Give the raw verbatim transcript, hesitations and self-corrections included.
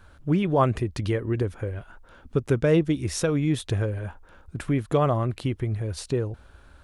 We wanted to get rid of her, but the baby is so used to her that we've gone on keeping her still.